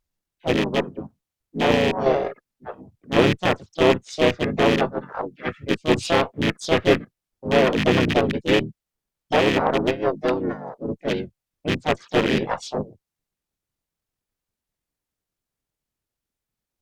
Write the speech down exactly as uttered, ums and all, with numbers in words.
حلو برضه. آآ لو أنت هتفترض تسافر دولة أو بتتسا بتسافر قدام الدولتين، دولة عربية ودولة أوروبية، أنت هتختار إيه أحسن لك؟